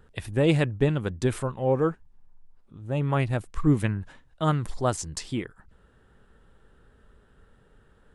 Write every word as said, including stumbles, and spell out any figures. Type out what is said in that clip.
If they had been of a different order, they might have proven unpleasant here.